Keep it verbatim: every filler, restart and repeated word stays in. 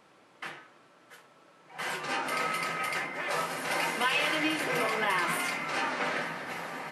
My enemies will last.